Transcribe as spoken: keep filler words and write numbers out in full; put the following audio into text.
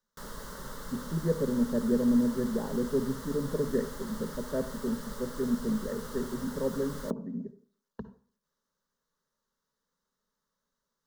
Si studia per una carriera manageriale, può gestire un progetto, interfacciarsi con situazioni complesse e di problem solving.